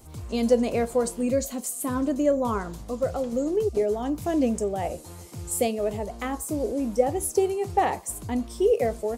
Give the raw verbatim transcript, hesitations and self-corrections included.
And in the Air Force, leaders have sounded the alarm over a looming year-long funding delay, saying it would have absolutely devastating effects on key Air Force